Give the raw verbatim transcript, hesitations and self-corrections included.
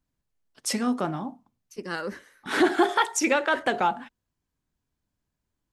違うかな？ 違う。違かったか。